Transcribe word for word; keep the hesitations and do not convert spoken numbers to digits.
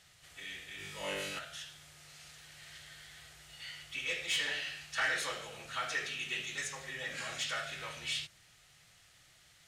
geholfen hat. Die ethnische Teilsäuberung hatte die Identitätsprobleme in Neuenstadt jedoch nicht